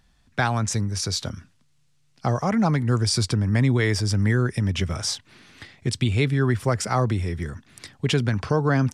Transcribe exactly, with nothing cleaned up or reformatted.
balancing the system. Our autonomic nervous system in many ways is a mirror image of us. Its behavior reflects our behavior, which has been programmed